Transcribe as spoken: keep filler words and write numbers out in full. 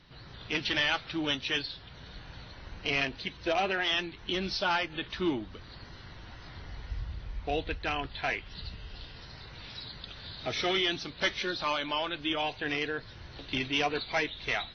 inch and a half, two inches, and keep the other end inside the tube. Bolt it down tight. I'll show you in some pictures how I mounted the alternator to the other pipe cap.